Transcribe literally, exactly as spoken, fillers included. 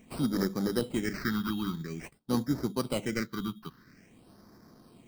Possibile con le vecchie versioni di Windows, non più supportate dal produttore.